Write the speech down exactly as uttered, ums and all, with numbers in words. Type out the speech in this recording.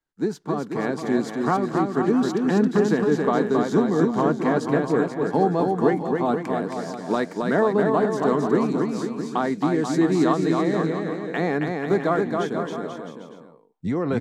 This podcast is proudly produced and presented by the Zoomer Podcast Network, home of great podcasts like Marilyn Lightstone Reads, Idea City on the Air, and The Garden Show. You're listening